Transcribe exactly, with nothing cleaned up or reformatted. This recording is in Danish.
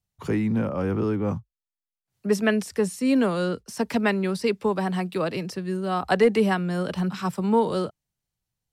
Ukraine, og jeg ved ikke hvad. Hvis man skal sige noget, så kan man jo se på, hvad han har gjort indtil videre. Og det er det her med, at han har formået